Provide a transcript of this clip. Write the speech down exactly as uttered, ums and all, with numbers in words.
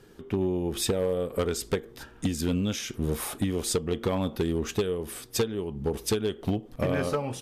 като всява респект изведнъж в, и в съблекалната, и въобще в целия отбор, в целия клуб. И не само